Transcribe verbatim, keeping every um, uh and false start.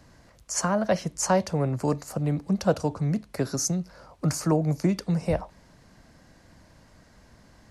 Zahlreiche Zeitungen wurden von dem Unterdruck mitgerissen und flogen wild umher.